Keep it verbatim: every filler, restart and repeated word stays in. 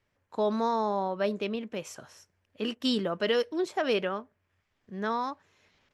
como veinte mil pesos el kilo, pero un llavero, no